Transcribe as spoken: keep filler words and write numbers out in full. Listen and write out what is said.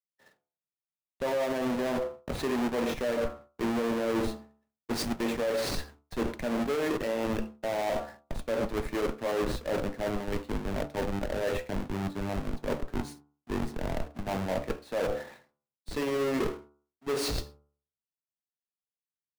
Don't run anymore. I've said everybody straight. Everybody knows this is the best race to come and do, and uh, I've spoken to a few of the pros over the Coleman weekend, and I told them that they should come to New Zealand as well because there's uh, none like it. So see you this